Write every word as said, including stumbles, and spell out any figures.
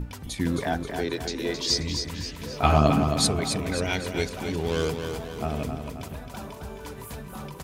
to activated T H C, um, so we can interact with your um,